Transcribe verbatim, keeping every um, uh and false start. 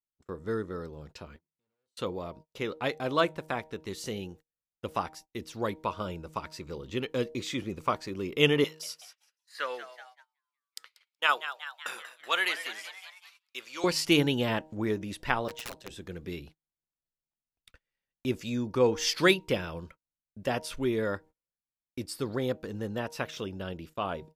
for a very, very long time. So, um, Kayla, I, I like the fact that they're saying the Fox, it's right behind the Foxy Village. And, uh, excuse me, the Foxy Lee. And it is. So, now, what it is is, if you're standing at where these pallet shelters are going to be, if you go straight down, that's where it's the ramp, and then that's actually ninety-five.